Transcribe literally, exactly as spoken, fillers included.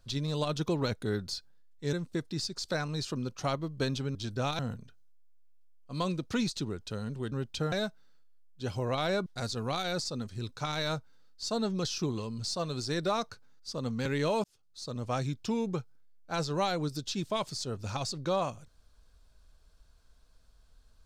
genealogical records, eight hundred fifty-six families from the tribe of Benjamin returned. Among the priests who returned were returned Jehoriah, Azariah, son of Hilkiah, son of Meshullam, son of Zadok, son of Merioth, son of Ahitub. Azariah was the chief officer of the house of God.